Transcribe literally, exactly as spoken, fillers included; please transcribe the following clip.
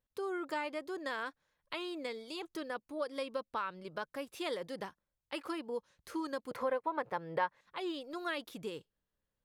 Tour guide ꯑꯗꯨꯅ ꯑꯩꯅ ꯂꯦꯞꯇꯨꯅ ꯄꯣꯠ ꯂꯩꯕ ꯄꯥꯝꯂꯤꯕ ꯀꯩꯊꯦꯜ ꯑꯗꯨꯗ ꯑꯩꯈꯣꯏꯕꯨ ꯊꯨꯅ ꯄꯨꯊꯣꯔꯛꯄ ꯃꯇꯝꯗ ꯑꯩ ꯅꯨꯡꯉꯥꯏꯈꯤꯗꯦ꯫